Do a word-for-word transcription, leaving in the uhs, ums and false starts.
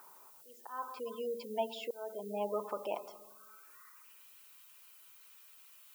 It's up to you to make sure they never forget.